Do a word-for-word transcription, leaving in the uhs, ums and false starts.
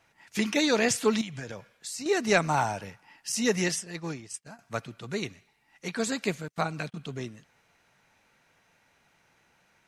Finché io resto libero sia di amare sia di essere egoista, va tutto bene. E cos'è che fa andare tutto bene?